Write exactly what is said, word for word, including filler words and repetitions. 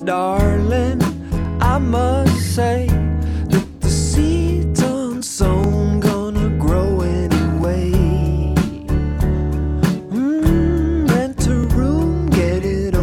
Darling, I must say that the seeds unsown gonna grow anyway. Mm, rent a room, get it